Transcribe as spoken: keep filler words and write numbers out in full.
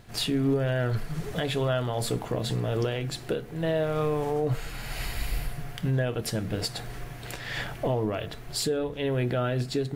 to uh, actually I'm also crossing my legs, but no, no, the Tempest. Alright, so anyway guys, just